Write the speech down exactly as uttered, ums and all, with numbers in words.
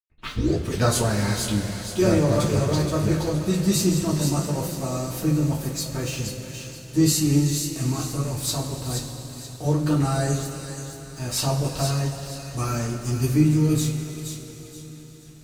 That's why I asked you. Yeah, you're right, you're right, but because this is not a matter of uh, freedom of expression. This is a matter of sabotage, organized uh, sabotage by individuals